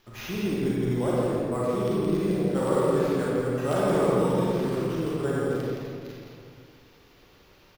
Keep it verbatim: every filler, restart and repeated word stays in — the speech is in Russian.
Общение предпринимателей повсюду стремится открывать для себя потенциальные возможности сотрудничества в границе.